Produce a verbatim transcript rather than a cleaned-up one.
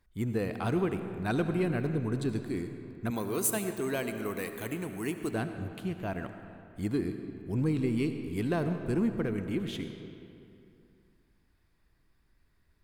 இந்த அறுவடை நல்லபடியா நடந்து முடிஞ்சதுக்கு நம்ம விவசாய தொழிலாளிகளோட கடின உழைப்பு தான் முக்கிய காரணம். இது உண்மையிலேயே எல்லாரும் பெருமைப்பட வேண்டிய விஷயம்.